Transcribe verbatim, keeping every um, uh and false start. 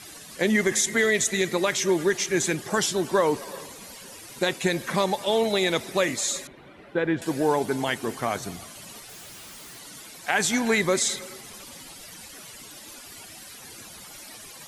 and you've experienced the intellectual richness and personal growth that can come only in a place that is the world in microcosm. As you leave us,